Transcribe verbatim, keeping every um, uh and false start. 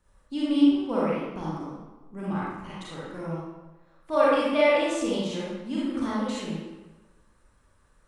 "You needn't worry, Bungle," remarked the Patchwork Girl, "for if there is danger, you can climb a tree."